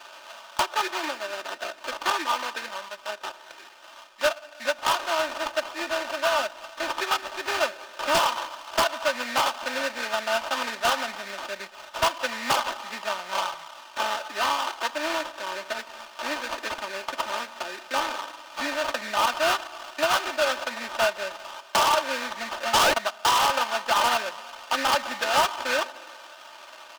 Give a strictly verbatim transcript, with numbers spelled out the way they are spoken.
How come home over there like that? Just tell Mom I'll be home before that. The, the papa is just a few days ago. There's too much to do. Oh, Papa says it must believe you when there are so many Romans in the city. Something must be going on. Uh, yeah, opening my store is like, Jesus is coming to come and tell you. No, Jesus is not there. You don't do this when he says it. All of these things are all over the island. I'm not you there too.